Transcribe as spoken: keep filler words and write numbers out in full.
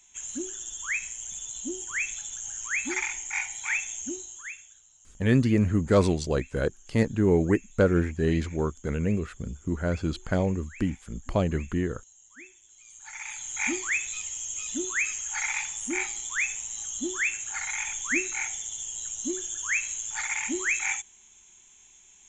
An Indian who guzzles like that can't do a whit better day's work than an Englishman who has his pound of beef and pint of beer.